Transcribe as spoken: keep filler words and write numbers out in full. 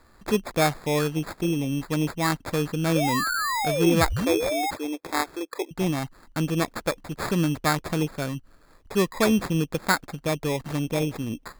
Kids therefore of his feelings when his wife chose a moment of relaxation between a carefully cooked dinner and an unexpected summons by telephone to acquaint him with the fact of their daughter's engagement.